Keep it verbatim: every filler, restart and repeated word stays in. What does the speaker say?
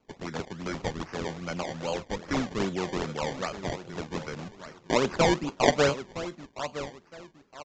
They could lose, obviously, and they're not on Worlds, but Shrewsbury will be in Worlds. That's not a given. I would say the other,